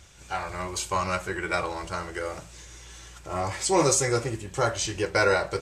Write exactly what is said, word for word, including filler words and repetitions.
I don't know, it was fun. I figured it out a long time ago. Uh, it's one of those things I think if you practice you get better at, but